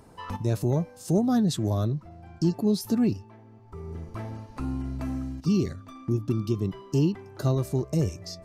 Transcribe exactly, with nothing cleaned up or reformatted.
Therefore, four minus one equals three. Here, we've been given eight colorful eggs